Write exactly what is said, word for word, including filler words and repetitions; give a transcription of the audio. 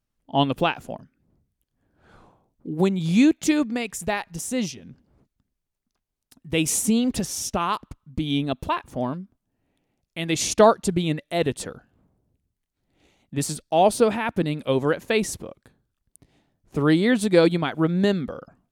on the platform. When YouTube makes that decision, they seem to stop being a platform and they start to be an editor. This is also happening over at Facebook. Three years ago, you might remember,